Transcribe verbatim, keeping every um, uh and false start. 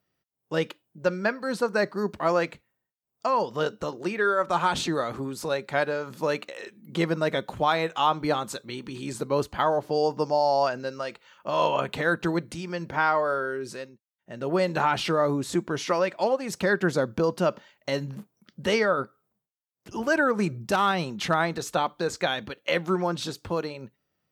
like the members of that group are like, oh, the, the leader of the Hashira, who's like kind of like given like a quiet ambiance that maybe he's the most powerful of them all. And then like, oh, a character with demon powers and, and the Wind Hashira who's super strong. Like all these characters are built up and they are literally dying trying to stop this guy. But everyone's just putting